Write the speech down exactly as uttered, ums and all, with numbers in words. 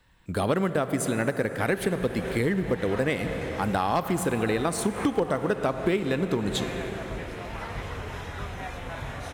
Government ஆஃபீஸில் நடக்கிற கரப்ஷனை பற்றி கேள்விப்பட்ட உடனே அந்த ஆஃபீஸருங்களை எல்லாம் சுட்டு போட்டால் கூட தப்பே இல்லைன்னு தோணுச்சு.